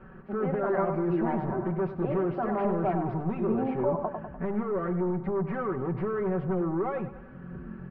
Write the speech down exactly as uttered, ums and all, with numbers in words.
For a very obvious reason, because the jurisdictional issue is a legal issue, and you're arguing to a jury. A jury has no right